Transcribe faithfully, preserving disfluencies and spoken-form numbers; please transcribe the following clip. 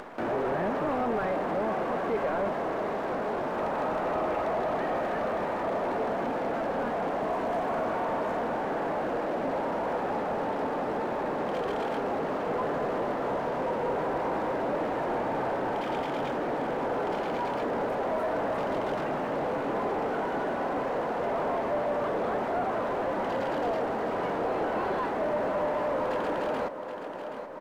on, mate. Off you go.